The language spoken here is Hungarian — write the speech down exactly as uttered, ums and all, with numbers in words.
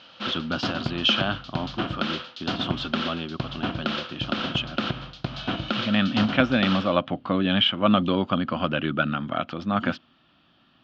közök beszerzése a külföldi, illetve a szomszédokban lévő katonai fenyegetés hatására. Igen, én, én kezdeném az alapokkal, ugyanis vannak dolgok, amik a haderőben nem változnak. Ezt